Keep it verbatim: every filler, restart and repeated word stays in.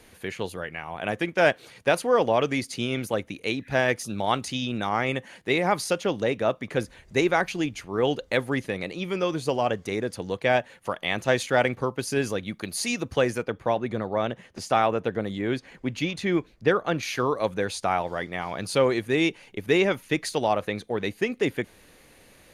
officials right now. And I think that that's where a lot of these teams like the Apex, Monty, Nine, they have such a leg up because they've actually drilled everything. And even though there's a lot of data to look at for anti-stratting purposes, like you can see the plays that they're probably going to run, the style that they're going to use. With G two, they're unsure of their style right now. And so if they if they have fixed a lot of things, or they think they fixed